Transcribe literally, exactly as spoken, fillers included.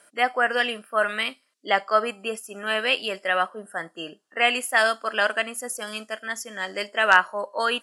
de acuerdo al informe La COVID diecinueve y el trabajo infantil, realizado por la Organización Internacional del Trabajo, O I